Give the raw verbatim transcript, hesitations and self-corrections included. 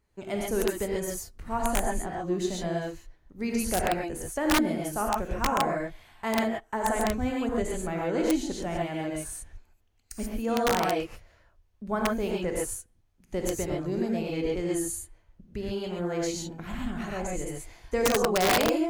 And so it's been this process and evolution of rediscovering this feminine, softer power. And as I'm playing with this in my relationship dynamics, I feel like one thing that's that's been illuminated is being in relation. I don't know how do I say this. There's a way